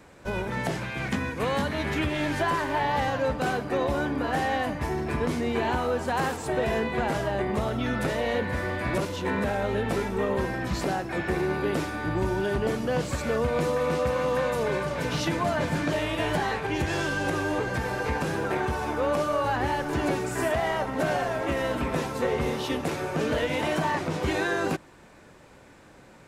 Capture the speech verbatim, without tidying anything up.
All the dreams I had about going mad, and the hours I spent by that monument, watching Marilyn Monroe just like a baby rolling in the snow. She was a lady like you. Oh, I had to accept her invitation. A lady like you.